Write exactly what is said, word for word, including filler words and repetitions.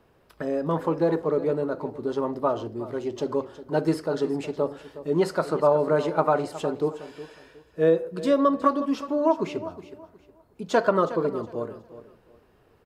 Mam foldery porobione na komputerze, mam dwa, żeby w razie czego na dyskach, żeby mi się to nie skasowało w razie awarii sprzętu, gdzie mam produkt już pół roku się bawi i czekam na odpowiednią porę.